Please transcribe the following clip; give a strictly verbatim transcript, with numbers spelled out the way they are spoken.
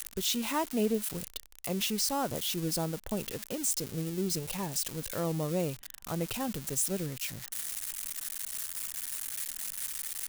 but she had native wit, and she saw that she was on the point of instantly losing caste with Earl Moray on account of this literature.